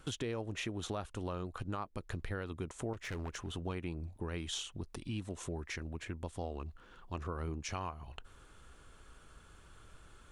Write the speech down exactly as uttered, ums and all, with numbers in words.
Missus Dale, when she was left alone, could not but compare the good fortune which was awaiting Grace with the evil fortune which had befallen on her own child.